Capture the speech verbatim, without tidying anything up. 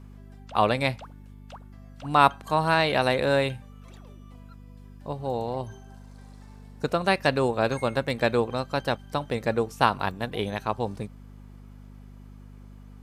เอาแล้วไงมับเขาให้อะไรเอ่ยโอ้โหคือต้องได้กระดูกอะทุกคนถ้าเป็นกระดูกเนาะก็จะต้องเป็นกระดูกสามอันนั่นเองนะครับผมถึง